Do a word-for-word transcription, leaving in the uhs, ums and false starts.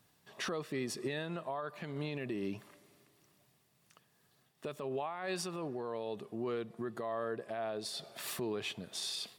trophies in our community that the wise of the world would regard as foolishness.